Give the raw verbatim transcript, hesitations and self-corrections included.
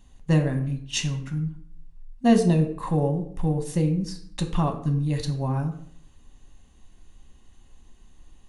They're only children. There's no call, poor things, to part them yet awhile.